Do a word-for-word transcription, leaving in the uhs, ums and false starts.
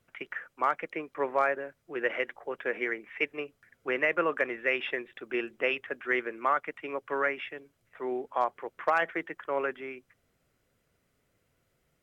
marketing provider with a headquarter here in Sydney. We enable organizations to build data-driven marketing operation through our proprietary technology.